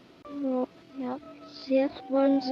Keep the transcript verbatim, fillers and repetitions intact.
No, ja, sehr freuen